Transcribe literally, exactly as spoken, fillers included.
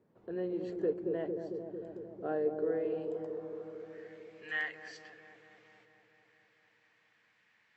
And then you just click next. I agree. Next.